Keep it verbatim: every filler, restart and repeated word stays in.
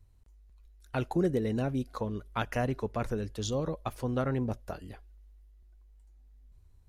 Alcune delle navi con a carico parte del tesoro affondarono in battaglia.